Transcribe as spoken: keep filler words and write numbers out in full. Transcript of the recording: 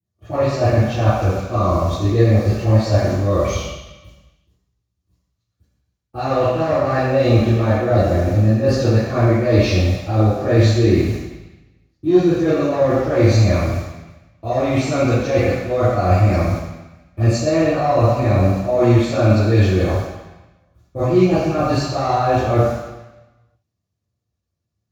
twenty-second chapter comes, beginning with the twenty-second verse. I will tell thy name to my brethren. In the midst of the congregation I will praise thee. You who fear the Lord, praise him. All you sons of Jacob, glorify him. And stand in awe of him, all you sons of Israel. For he hath not despised or